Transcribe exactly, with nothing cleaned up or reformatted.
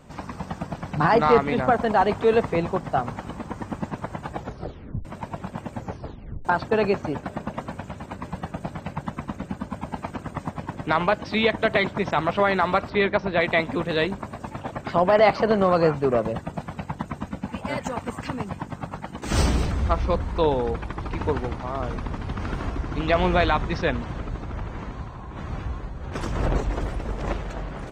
ভাই তেত্রিশ পার্সেন্ট আরেকটু হলে ফেল করতাম। পাস করে গেছি। নাম্বার থ্রি একটা ট্যাঙ্ক নিছে, আমরা সবাই নাম্বার থ্রি এর কাছে যাই, ট্যাঙ্কে উঠে যাই। সবাই একসাথে নোভা গ্যাস দৌড়াবে। সত্য কি করবো ভাই? ইনজামুল ভাই লাভ দিছেন।